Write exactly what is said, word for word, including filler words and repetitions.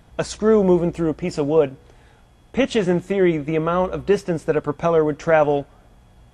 a screw moving through a piece of wood. Pitch is, in theory, the amount of distance that a propeller would travel